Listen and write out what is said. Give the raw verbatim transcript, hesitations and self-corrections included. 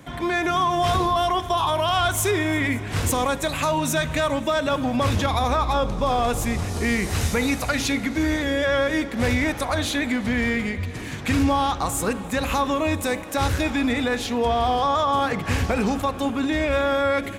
منو والله ارفع راسي صارت الحوزة كربلة ومرجعها عباسي. ميت عشق بيك ميت عشق بيك كل ما أصد لحضرتك تاخذني الأشواق ملهوفة طب ليك